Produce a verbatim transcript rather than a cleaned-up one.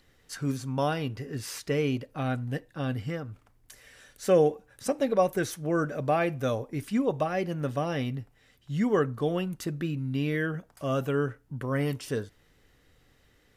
whose mind is stayed on, on him. So something about this word abide, though. If you abide in the vine, you are going to be near other branches.